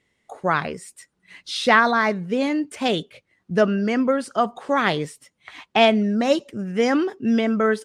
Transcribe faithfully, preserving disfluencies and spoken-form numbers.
Christ. Shall I then take the members of Christ and make them members